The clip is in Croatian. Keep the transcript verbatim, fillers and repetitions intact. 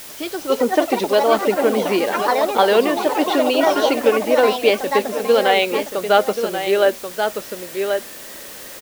Sjećam se da sam crtić gledala sinkroniziran, ali oni u crtiću nisu sinkronizirali pjesme, pjesme su bile na engleskom, zato su mi bile, zato su mi bile